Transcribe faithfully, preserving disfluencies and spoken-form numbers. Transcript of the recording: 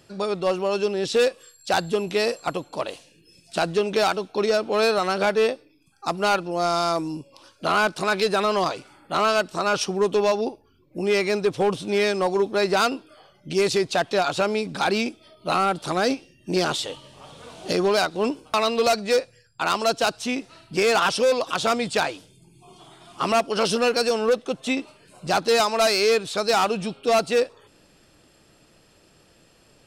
একভাবে দশ বারো জন এসে চারজনকে আটক করে। চারজনকে আটক করিয়ার পরে রানাঘাটে আপনার রানাঘাট থানাকে জানানো হয়। রানাঘাট থানার সুব্রতবাবু উনি এখান থেকে ফোর্স নিয়ে নগরুকরায় যান, গিয়ে সেই চারটে আসামি গাড়ি রানাঘাট থানায় নিয়ে আসে। এই বলে এখন আনন্দ লাগছে। আর আমরা চাচ্ছি যে এর আসল আসামি চাই। আমরা প্রশাসনের কাছে অনুরোধ করছি যাতে আমরা এর সাথে আরও যুক্ত আছে